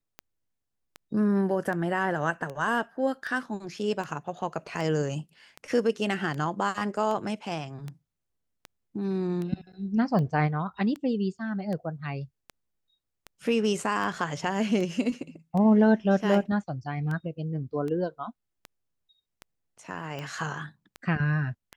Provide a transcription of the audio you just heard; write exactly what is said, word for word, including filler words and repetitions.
อืมโบจำไม่ได้แล้วอะแต่ว่าพวกค่าครองชีพอะค่ะพอๆกับไทยเลยคือไปกินอาหารนอกบ้านก็ไม่แพงอืมอืมน่าสนใจเนาะอันนี้ฟรีวีซ่าไหมเอ่ยคนไทยฟรีวีซ่าค่ะใช่ โอ้เลิศเลิ ศใช่เลิศน่าสนใจมากเลยเป็นหนึ่งตัวเลือกเนาะใช่ค่ะค่ะ